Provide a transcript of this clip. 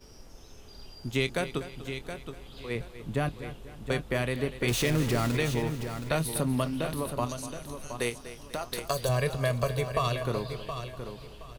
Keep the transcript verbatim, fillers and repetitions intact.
ਜੇਕਰ ਤੁਸੀਂ ਹੋਏ ਜਾਂ ਹੋਏ ਪਿਆਰੇ ਦੇ ਪੇਸ਼ੇ ਨੂੰ ਜਾਣਦੇ ਹੋ ਤਾਂ ਸੰਬੰਧਤ ਵਪਾਰ ਦੇ ਤੱਥ ਆਧਾਰਿਤ ਮੈਂਬਰ ਦੀ ਭਾਲ ਕਰੋ।